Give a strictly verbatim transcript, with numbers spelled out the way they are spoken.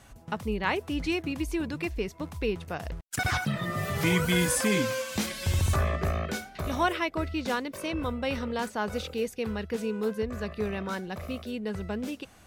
अपनी राय दीजिए बीबीसी उर्दू के फेसबुक पेज पर। बीबीसी लाहौर हाईकोर्ट की जानिब से मुंबई हमला साजिश केस के मरकजी मुल्जिम ज़कीउर रहमान लखवी की नजरबंदी की